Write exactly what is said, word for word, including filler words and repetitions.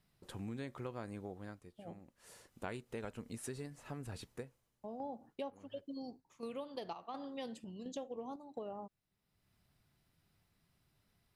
전문적인 클럽은 아니고 그냥 어. 대충 나이대가 좀 있으신 삼, 사십 대? 어, 야, 그래도 그런데 나가면 전문적으로 하는 거야.